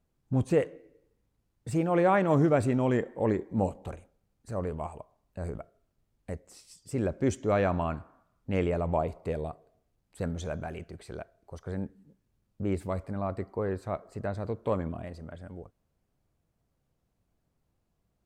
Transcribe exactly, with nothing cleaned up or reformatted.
Mutta se, siinä oli ainoa hyvä, siinä oli, oli moottori. Se oli vahva ja hyvä. Et sillä pystyi ajamaan neljällä vaihteella semmoisella välityksellä, koska sen viisivaihteinen laatikko ei saa, sitä saatu toimimaan ensimmäisenä vuonna.